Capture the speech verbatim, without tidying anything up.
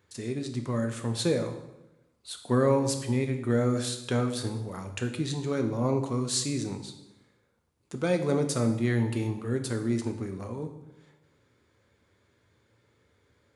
State is debarred from sale. Squirrels, pinnated grouse, doves, and wild turkeys enjoy long closed seasons. The bag limits on deer and game birds are reasonably low.